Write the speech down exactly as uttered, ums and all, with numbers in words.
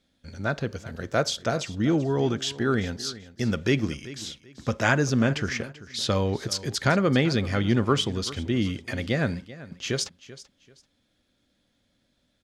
and that type of thing, right? That's that's real world experience in the big leagues. But that is a mentorship. So it's it's kind of amazing how universal this can be. And again, just